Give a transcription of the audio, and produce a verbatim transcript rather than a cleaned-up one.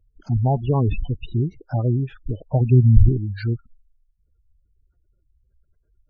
un mendiant estropié arrive pour organiser le jeu.